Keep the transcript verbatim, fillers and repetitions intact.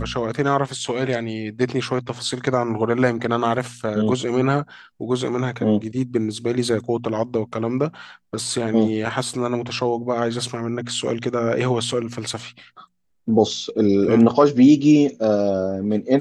شوقتني أعرف السؤال، يعني اديتني شوية تفاصيل كده عن الغوريلا، يمكن أنا عارف آه، مم. جزء منها، وجزء منها كان مم. جديد بالنسبة لي زي قوة العضة والكلام ده. بس مم. يعني حاسس إن أنا متشوق بقى، عايز أسمع منك السؤال كده، إيه هو السؤال الفلسفي؟ بص، ال- مم. النقاش بيجي آه، من